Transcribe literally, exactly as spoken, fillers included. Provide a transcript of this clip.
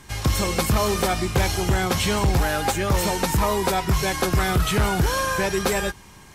Told these hoes I'll be back around June. Around June. Told these hoes I'll be back around June. Better yet,